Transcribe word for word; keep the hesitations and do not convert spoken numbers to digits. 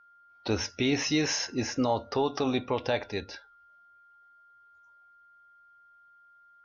The species is now totally protected.